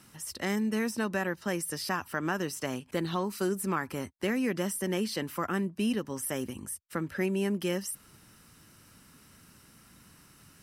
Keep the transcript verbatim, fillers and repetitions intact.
And there's no better place to shop for Mother's Day than Whole Foods Market. They're your destination for unbeatable savings, from premium gifts